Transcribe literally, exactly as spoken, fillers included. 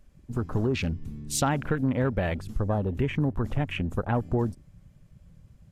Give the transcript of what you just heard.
For collision, side curtain airbags provide additional protection for outboard